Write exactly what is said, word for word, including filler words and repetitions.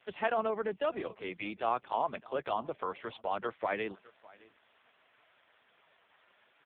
just head on over to W O K V dot com and click on the First Responder Friday